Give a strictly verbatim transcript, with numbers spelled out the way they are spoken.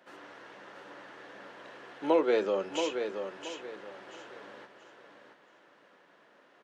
Molt bé, doncs. Molt bé, doncs. Molt bé, doncs.